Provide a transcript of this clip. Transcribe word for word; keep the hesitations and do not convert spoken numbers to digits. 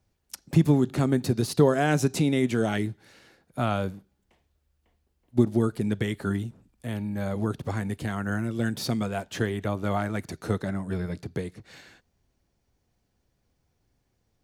people would come into the store. As a teenager, I uh, would work in the bakery and uh, worked behind the counter, and I learned some of that trade, although I like to cook. I don't really like to bake.